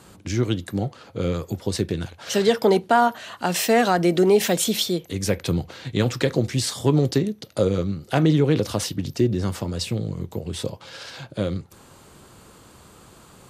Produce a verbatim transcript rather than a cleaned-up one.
juridiquement euh, au procès pénal. Ça veut dire qu'on n'est pas affaire à des données falsifiées. Exactement. Et en tout cas qu'on puisse remonter, euh, améliorer la traçabilité des informations euh, qu'on ressort. Euh,